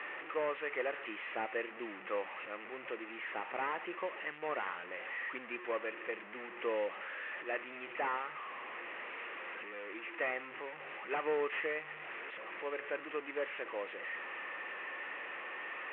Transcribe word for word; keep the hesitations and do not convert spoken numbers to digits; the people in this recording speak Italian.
cose che l'artista ha perduto da un punto di vista pratico e morale, quindi può aver perduto la dignità, il tempo, la voce, può aver perduto diverse cose.